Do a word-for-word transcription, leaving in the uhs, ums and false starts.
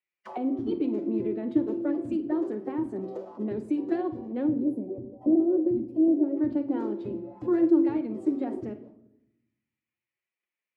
And keeping it muted until the front seat belts are fastened. No seat belt, no music. Non-boot teen driver technology. Parental guidance suggested.